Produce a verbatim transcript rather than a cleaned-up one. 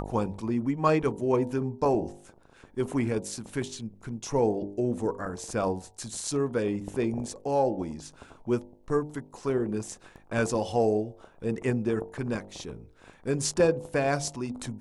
Consequently, we might avoid them both if we had sufficient control over ourselves to survey things always with perfect clearness as a whole and in their connection, and steadfastly to